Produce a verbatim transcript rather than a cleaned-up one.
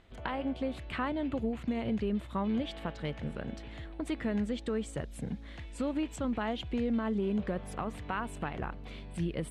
eigentlich keinen Beruf mehr, in dem Frauen nicht vertreten sind. Und sie können sich durchsetzen. So wie zum Beispiel Marlene Götz aus Basweiler. Sie ist